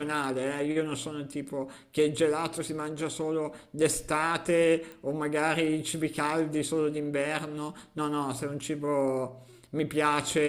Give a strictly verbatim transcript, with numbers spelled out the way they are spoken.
Eh, io non sono il tipo che il gelato si mangia solo d'estate o magari i cibi caldi solo d'inverno. No, no, se un cibo mi piace